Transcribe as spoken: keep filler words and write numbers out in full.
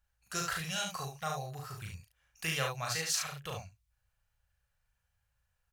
गोख्रैनो आंखौ नावआव बोखोफिन, दैयाव मासे शार्क दं।